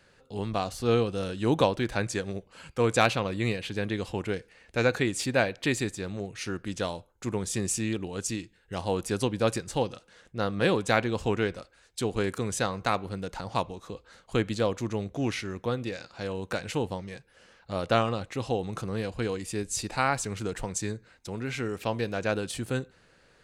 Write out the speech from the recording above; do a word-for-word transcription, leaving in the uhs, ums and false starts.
我们把所有的有稿对谈节目都加上了鹰眼时间这个后缀，大家可以期待这些节目是比较注重信息逻辑，然后节奏比较紧凑的。那没有加这个后缀的就会更像大部分的谈话博客，会比较注重故事观点还有感受方面。呃，当然了，之后我们可能也会有一些其他形式的创新，总之是方便大家的区分。